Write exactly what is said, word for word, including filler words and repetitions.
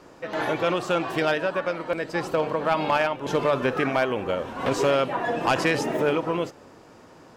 Încă nu sunt finalizate pentru că necesită un program mai amplu și o perioadă de timp mai lungă. Însă acest lucru nu